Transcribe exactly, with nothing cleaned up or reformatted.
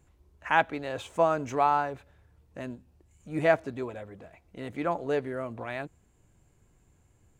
happiness, fun, drive, then you have to do it every day. And if you don't live your own brand,